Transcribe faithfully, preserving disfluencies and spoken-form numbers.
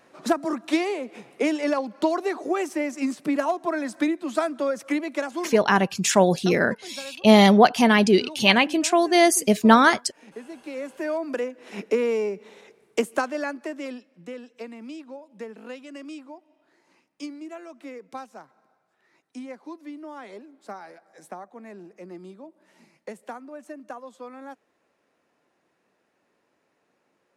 O sea, ¿por qué el, el autor de Jueces, inspirado por el Espíritu Santo, escribe que era su... feel out of control here. And what can I do? Can I control this? If not... Es de que este hombre eh, está delante del, del enemigo, del rey enemigo, y mira lo que pasa. Y Ehud vino a él, o sea, estaba con el enemigo, estando él sentado solo en la...